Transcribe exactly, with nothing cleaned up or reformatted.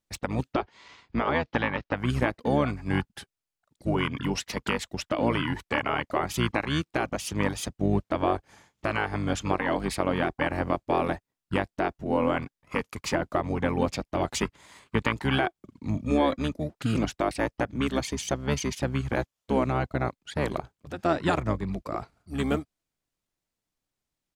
mutta mä ajattelen, että vihreät on nyt kuin just se keskusta oli yhteen aikaan. Siitä riittää tässä mielessä puhuttavaa. Tänäänhän myös Maria Ohisalo jää perhevapaalle, jättää puolueen hetkeksi aikaa muiden luotsattavaksi. Joten kyllä mua niin kuin kiinnostaa se, että millaisissa vesissä vihreät tuona aikana seilaa. Otetaan Jarnokin mukaan. Niin mä